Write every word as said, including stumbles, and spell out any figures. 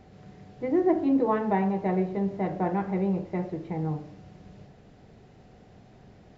This is akin to one buying a television set but not having access to channels.